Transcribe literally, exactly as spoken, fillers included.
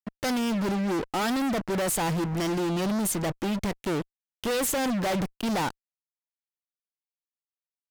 ಹತ್ತನೇ ಗುರುವು ಆನಂದಪುರ ಸಾಹಿಬ್ನಲ್ಲಿ ನಿರ್ಮಿಸಿದ ಪೀಠಕ್ಕೆ ಕೇಸರ್ ಗಢ್ ಕಿಲಾ